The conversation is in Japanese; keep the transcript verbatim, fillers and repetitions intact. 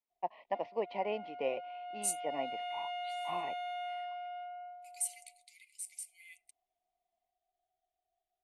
あ、なんかすごいチャレンジでいいじゃないですか。はい。